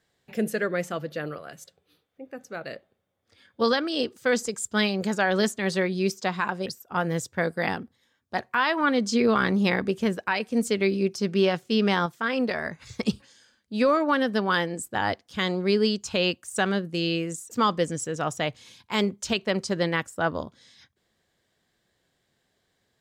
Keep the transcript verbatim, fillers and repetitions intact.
consider myself a generalist. I think that's about it. Well, let me first explain, because our listeners are used to having us on this program. But I wanted you on here because I consider you to be a female finder. You're one of the ones that can really take some of these small businesses, I'll say, and take them to the next level.